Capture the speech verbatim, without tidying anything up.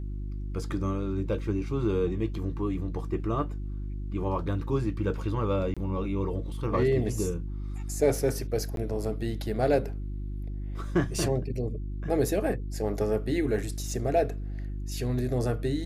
Parce que dans l'état actuel des choses, les mecs ils vont, ils vont porter plainte, ils vont avoir gain de cause et puis la prison, elle va, ils, vont, ils vont le reconstruire, elle va oui, rester vide. Ça, ça c'est parce qu'on est dans un pays qui est malade. Et si on était dans... Non mais c'est vrai, c'est on est dans un pays où la justice est malade. Si on était dans un pays